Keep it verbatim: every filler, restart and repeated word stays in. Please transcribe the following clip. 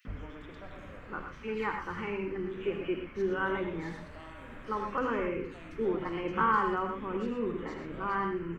แบบไม่อยากจะให้มันเก็บติดเชื้ออะไรเงี้ยเราก็เลยอยู่แต่ในบ้านแล้วพอยิ่งอยู่แต่ในบ้าน